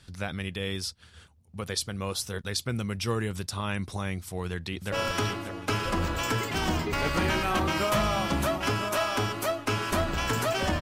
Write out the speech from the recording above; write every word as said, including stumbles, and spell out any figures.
that many days, but they spend most their they spend the majority of the time playing for their de- their, their, their